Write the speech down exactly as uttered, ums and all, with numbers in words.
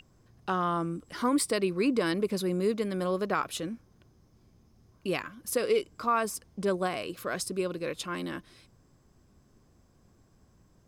Um, home study redone because we moved in the middle of adoption. Yeah, so it caused delay for us to be able to go to China.